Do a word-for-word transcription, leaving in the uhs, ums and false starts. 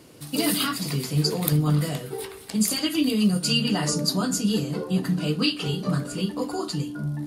You don't have to do things all in one go. Instead of renewing your T V license once a year, you can pay weekly, monthly or quarterly.